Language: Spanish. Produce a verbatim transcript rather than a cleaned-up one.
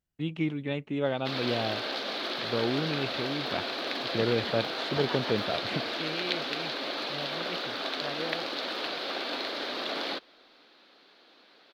Vi que el United iba ganando ya dos uno y dije, upa, creo que debe estar súper contenta. Sí, sí, la verdad que sí. Salió